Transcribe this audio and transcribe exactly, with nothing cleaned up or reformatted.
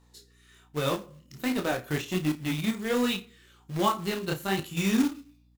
Well, think about it, Christian. Do, do you really want them to thank you